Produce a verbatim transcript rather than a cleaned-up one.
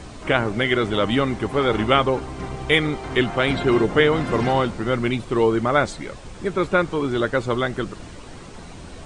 Cajas negras del avión que fue derribado en el país europeo, informó el primer ministro de Malasia. Mientras tanto, desde la Casa Blanca, el